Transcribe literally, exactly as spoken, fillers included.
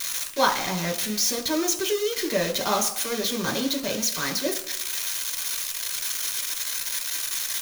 Why, I heard from Sir Thomas but a week ago to ask for a little money to pay his fines with.